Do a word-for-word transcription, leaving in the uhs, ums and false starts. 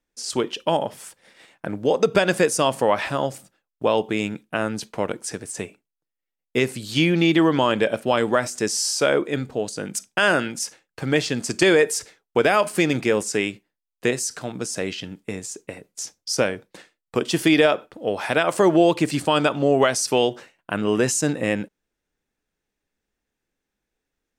switch off, and what the benefits are for our health, well-being, and productivity. If you need a reminder of why rest is so important and permission to do it without feeling guilty, this conversation is it. So put your feet up or head out for a walk if you find that more restful, and listen in.